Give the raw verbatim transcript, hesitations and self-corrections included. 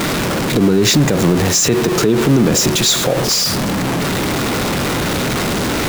The Malaysian government has said the claim from the message is false.